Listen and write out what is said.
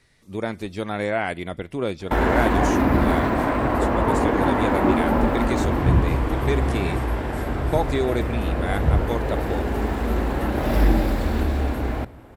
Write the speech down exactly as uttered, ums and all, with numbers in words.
Durante il giornale radio, in apertura del giornale radio, sulla, sulla questione della via Almirante, perché sorprendente? Perché poche ore prima, a Porta a Porta,